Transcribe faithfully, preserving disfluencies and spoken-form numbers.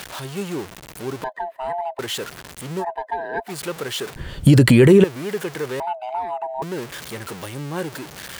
ஐயோ, ஒரு பக்கம் ஃபேமிலி பிரஷர், இன்னொரு பக்கம் ஆபீஸ்ல பிரஷர், இதுக்கு இடையில வீடு கட்டுற வேலை ஒண்ணு எனக்கு பயமா இருக்கு.